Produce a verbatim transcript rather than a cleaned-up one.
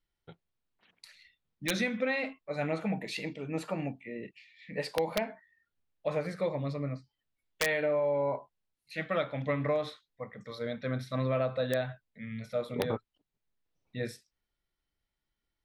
Yo siempre, o sea, no es como que siempre, no es como que escoja, o sea, sí escojo más o menos, pero siempre la compro en Ross, porque pues evidentemente está más barata allá en Estados Unidos. Ajá. Y es,